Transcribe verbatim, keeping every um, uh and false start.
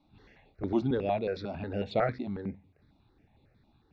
Du er fuldstændig ret, altså han havde sagt, jamen